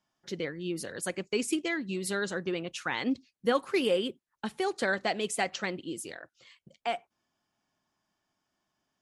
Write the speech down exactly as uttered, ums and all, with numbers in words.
to their users. Like if they see their users are doing a trend, they'll create a filter that makes that trend easier.